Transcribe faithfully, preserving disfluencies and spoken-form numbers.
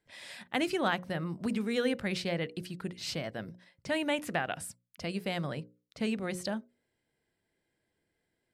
And if you like them, we'd really appreciate it if you could share them. Tell your mates about us. Tell your family. Tell your barista.